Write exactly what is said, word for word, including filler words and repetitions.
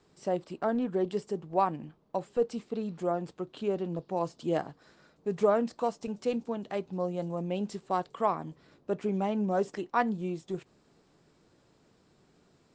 Safety only registered one of thirty-three drones procured in the past year. The drones costing ten point eight million were meant to fight crime, but remain mostly unused with